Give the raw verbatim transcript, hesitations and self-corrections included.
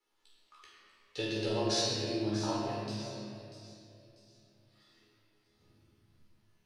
Did the dog sniff anyone out yet?